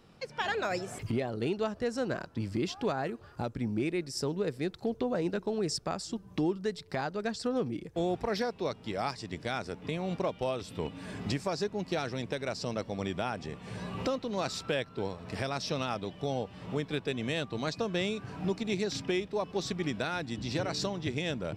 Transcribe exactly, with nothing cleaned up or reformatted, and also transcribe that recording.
Para nós. E além do artesanato e vestuário, a primeira edição do evento contou ainda com um espaço todo dedicado à gastronomia. O projeto aqui, Arte de Casa, tem um propósito de fazer com que haja uma integração da comunidade, tanto no aspecto relacionado com o entretenimento, mas também no que diz respeito à possibilidade de geração de renda.